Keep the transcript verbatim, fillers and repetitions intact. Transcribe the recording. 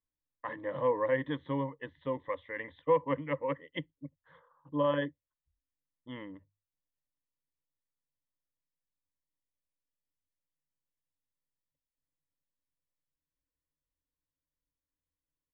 I know, right? It's so it's so frustrating, so annoying. Like mm.